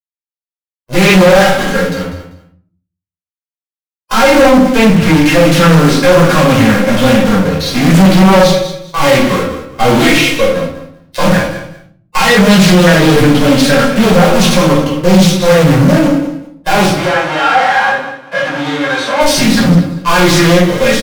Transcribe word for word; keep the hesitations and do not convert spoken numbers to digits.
I don't think the Kelly Turner is ever coming here and playing permits. Do you think he was? I agree. I wish, but no. Okay. I mentioned the idea of him playing center field. That was from a base playing in the middle. That was the idea I had at the beginning of this offseason. Obviously, they